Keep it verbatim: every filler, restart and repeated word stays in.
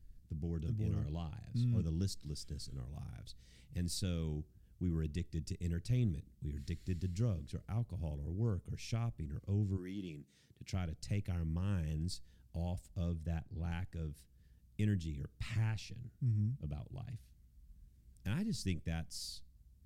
the boredom, the boredom. in our lives mm. or the listlessness in our lives. And so we were addicted to entertainment. We were addicted to drugs or alcohol or work or shopping or overeating to try to take our minds off of that lack of energy or passion mm-hmm. about life. And I just think that's